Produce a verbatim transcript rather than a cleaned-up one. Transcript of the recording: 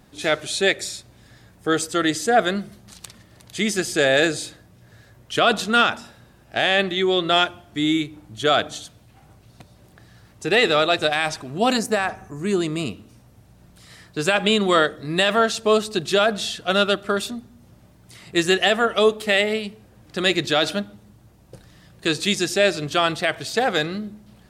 Chapter six, verse thirty-seven, Jesus says, "Judge not, and you will not be judged." Today, though, I'd like to ask, what does that really mean? Does that mean we're never supposed to judge another person? Is it ever okay to make a judgment? Because Jesus says in John chapter seven